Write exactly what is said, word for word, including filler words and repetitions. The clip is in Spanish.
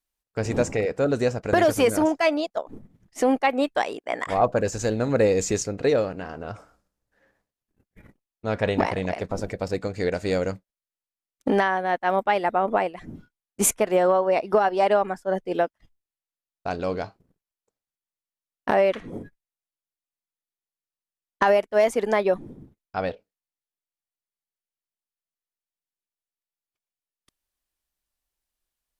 Cositas que todos los días aprenden Pero si cosas es un nuevas. cañito, es un cañito ahí de nada. Wow, pero ese es el nombre. Si es un río, no, no. No, Karina, Bueno, Karina, ¿qué bueno, pasó? ¿Qué pasó ahí con geografía, bro? nada, nada, vamos a bailar, vamos a bailar. Dice que río Guavia- Guaviare o Amazonas, estoy loca. La loga. A ver, a ver, te voy a decir una yo. A ver.